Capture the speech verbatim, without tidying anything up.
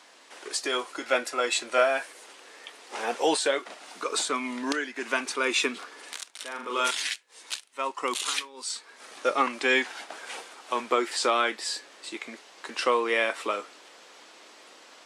but still good ventilation there. And also got some really good ventilation down below. Velcro panels that undo on both sides, so you can control the airflow.